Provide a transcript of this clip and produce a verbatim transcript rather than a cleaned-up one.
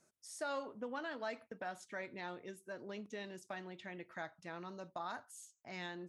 So the one I like the best right now is that LinkedIn is finally trying to crack down on the bots and